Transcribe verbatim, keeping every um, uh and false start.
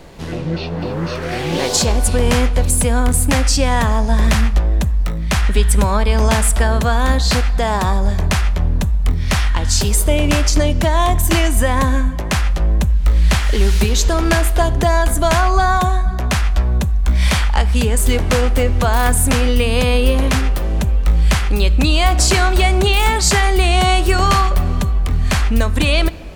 Начать бы это все сначала, ведь море ласково шептало о чистой, вечной, как слеза любви, что нас тогда звала. Ах, если был ты посмелее, нет, ни о чем я не жалею, но время